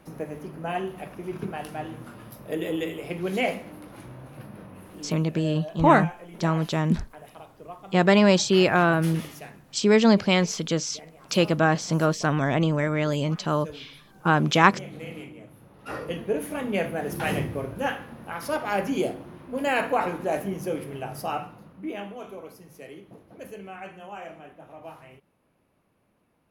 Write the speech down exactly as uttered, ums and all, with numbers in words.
sympathetic mal activity, mal mal seemed to be, you know, down with Jen. Yeah, but anyway, she um she originally plans to just take a bus and go somewhere, anywhere really, until um Jack. هناك واحد وثلاثين زوج من الأعصاب بها موتور سنسري مثل ما عندنا واير مال الكهرباء.